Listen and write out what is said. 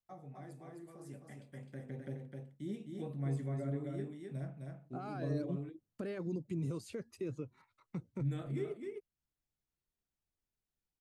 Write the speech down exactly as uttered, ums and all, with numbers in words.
mais barulho fazia. Pec, pec, pec, pec, pec, pec. E quanto mais devagar eu ia, eu ia, né, né? O, ah, o é um barulho... prego no pneu, certeza. Não, e, e,